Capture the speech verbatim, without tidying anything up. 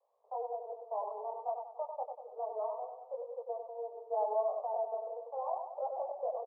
Saya zespołu na przykład spotkać znajomych, których się do mnie widziało bardzo kilka lat, trochę się